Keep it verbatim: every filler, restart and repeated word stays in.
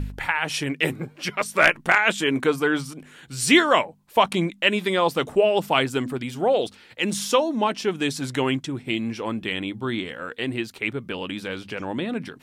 passion and just that passion because there's zero fucking anything else that qualifies them for these roles. And so much of this is going to hinge on Danny Briere and his capabilities as general manager.